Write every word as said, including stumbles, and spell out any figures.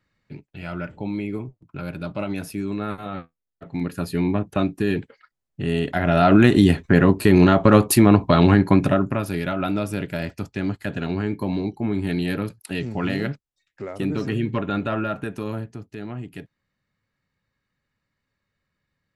eh, hablar conmigo. La verdad, para mí ha sido una conversación bastante eh, agradable y espero que en una próxima nos podamos encontrar para seguir hablando acerca de estos temas que tenemos en común como ingenieros, eh, Ujú, colegas. claro que Siento que es sí. importante hablar de todos estos temas y que